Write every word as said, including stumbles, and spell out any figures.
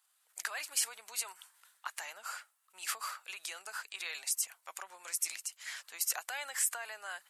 Говорить мы сегодня будем о тайнах, мифах, легендах и реальности. Попробуем разделить. То есть о тайнах Сталина